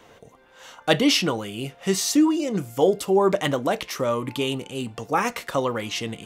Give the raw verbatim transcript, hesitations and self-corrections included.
Additionally, Hisuian Voltorb and Electrode gain a black coloration